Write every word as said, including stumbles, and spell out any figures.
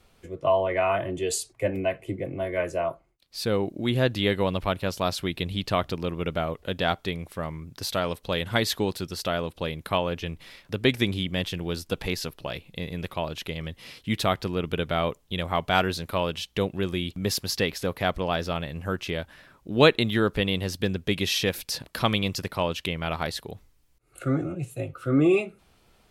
with all I got and just getting that, keep getting that guys out. So we had Diego on the podcast last week, and he talked a little bit about adapting from the style of play in high school to the style of play in college. And the big thing he mentioned was the pace of play in, in the college game. And you talked a little bit about, you know, how batters in college don't really miss mistakes. They'll capitalize on it and hurt you. What, in your opinion, has been the biggest shift coming into the college game out of high school? For me, let me think. For me,